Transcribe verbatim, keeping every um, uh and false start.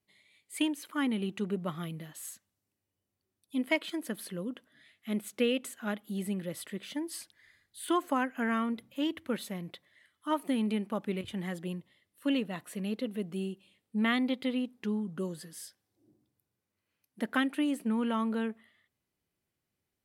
seems finally to be behind us. Infections have slowed and states are easing restrictions. So far, around eight percent of the Indian population has been fully vaccinated with the mandatory two doses. The country is no longer